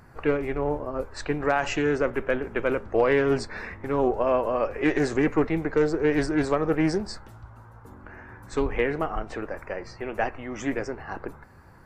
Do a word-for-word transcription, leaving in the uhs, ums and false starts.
Uh, you know, uh, skin rashes. I've developed, developed boils. You know, uh, uh, is whey protein because is is one of the reasons. So here's my answer to that, guys. You know, that usually doesn't happen.